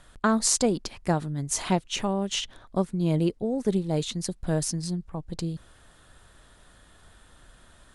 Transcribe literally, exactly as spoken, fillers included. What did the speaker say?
Our state governments have charge of nearly all the relations of persons and property.